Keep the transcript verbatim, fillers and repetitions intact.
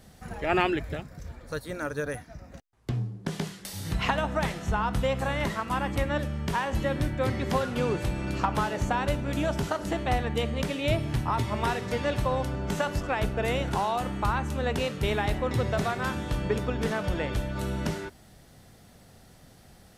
क्या नाम लिखता है? सचिन अर्जरे। हेलो फ्रेंड्स, आप देख रहे हैं हमारा channel S W twenty four news. हमारे सारे वीडियो सबसे पहले देखने के लिए आप हमारे चैनल को सब्सक्राइब करें और पास में लगे बेल आइकन को दबाना बिल्कुल भी ना भूलें।